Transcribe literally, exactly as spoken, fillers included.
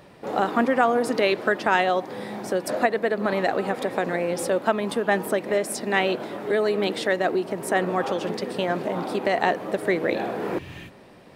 one hundred dollars a day per child, so it's quite a bit of money that we have to fundraise. So coming to events like this tonight really make sure that we can send more children to camp and keep it at the free rate.